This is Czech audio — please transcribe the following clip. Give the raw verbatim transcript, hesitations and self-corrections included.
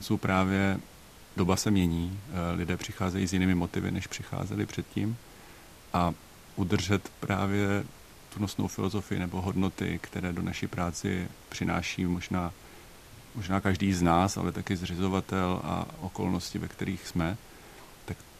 jsou právě, doba se mění, lidé přicházejí s jinými motivy, než přicházeli předtím a udržet právě tu nosnou filozofii nebo hodnoty, které do naší práci přináší možná, možná každý z nás, ale taky zřizovatel a okolnosti, ve kterých jsme, tak